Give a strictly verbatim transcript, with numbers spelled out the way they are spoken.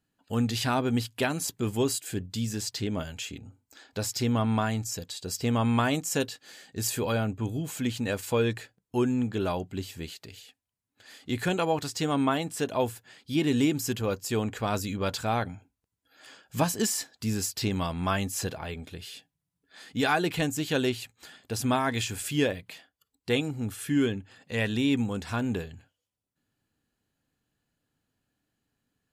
Und ich habe mich ganz bewusst für dieses Thema entschieden. Das Thema Mindset. Das Thema Mindset ist für euren beruflichen Erfolg unglaublich wichtig. Ihr könnt aber auch das Thema Mindset auf jede Lebenssituation quasi übertragen. Was ist dieses Thema Mindset eigentlich? Ihr alle kennt sicherlich das magische Viereck. Denken, fühlen, erleben und handeln.